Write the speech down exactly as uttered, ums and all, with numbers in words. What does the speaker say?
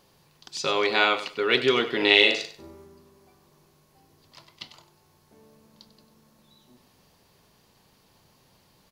So we have the regular grenade,